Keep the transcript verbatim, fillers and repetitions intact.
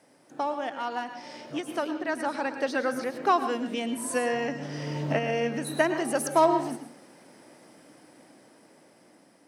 Ale jest to impreza o charakterze rozrywkowym, więc występy zespołów